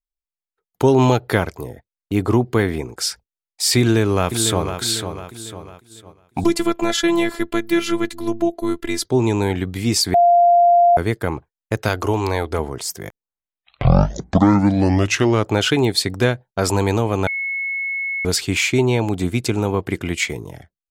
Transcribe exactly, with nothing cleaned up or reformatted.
Пол Маккартни и группа Wings. Silly Love Songs. Быть в отношениях и поддерживать глубокую преисполненную любви с человеком – это огромное удовольствие. Правило начала отношений всегда ознаменовано восхищением удивительного приключения.